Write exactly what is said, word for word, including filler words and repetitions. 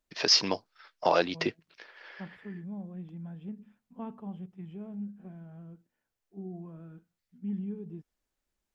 facilement, en Oui, réalité. absolument, oui, j'imagine. Moi, quand j'étais jeune, euh, au euh, milieu des